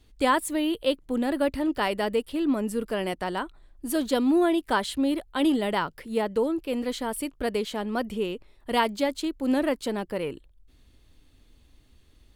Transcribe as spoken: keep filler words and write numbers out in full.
त्याच वेळी एक पुनर्गठन कायदा देखील मंजूर करण्यात आला, जो जम्मू आणि काश्मीर आणि लडाख या दोन केंद्रशासित प्रदेशांमध्ये राज्याची पुनर्रचना करेल.